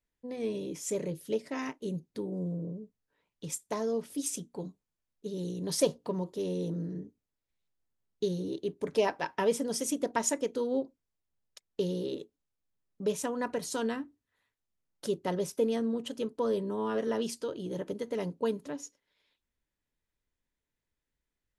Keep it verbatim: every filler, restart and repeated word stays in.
eh, se refleja en tu estado físico. Eh, no sé, como que, mm, eh, eh, porque a, a- a veces no sé si te pasa que tú eh, ves a una persona que tal vez tenías mucho tiempo de no haberla visto y de repente te la encuentras